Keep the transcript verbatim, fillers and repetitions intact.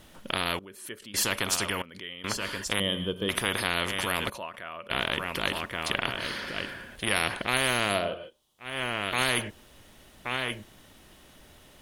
uh, with fifty seconds to go in the game, seconds, and that they could have ground the clock out. Uh, ground the I, clock out. Yeah, I, I, yeah. I, uh, I, uh, I, I.